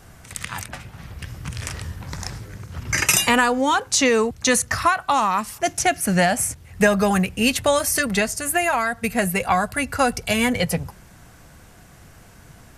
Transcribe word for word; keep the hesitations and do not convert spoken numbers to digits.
And I want to just cut off the tips of this. They'll go into each bowl of soup just as they are because they are pre-cooked, and it's a